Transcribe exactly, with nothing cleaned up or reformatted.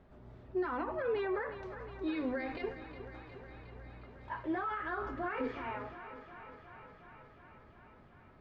No, I don't remember. You reckon? Uh, no, I owned the Blank House.